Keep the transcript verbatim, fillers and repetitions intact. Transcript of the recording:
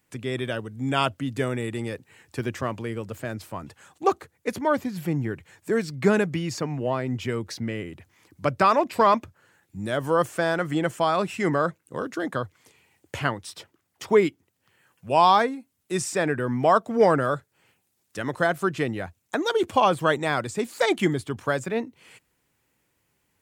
I would not be donating it to the Trump Legal Defense Fund. Look, it's Martha's Vineyard. There's gonna be some wine jokes made. But Donald Trump, never a fan of vinophile humor or a drinker, pounced. Tweet, why is Senator Mark Warner, Democrat, Virginia? And let me pause right now to say thank you, Mister President.